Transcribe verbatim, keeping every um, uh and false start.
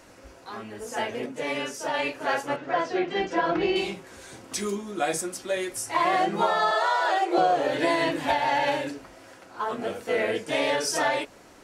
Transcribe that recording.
On the second day of psych class, my professor did tell me two license plates and one wooden head. On the third day of psych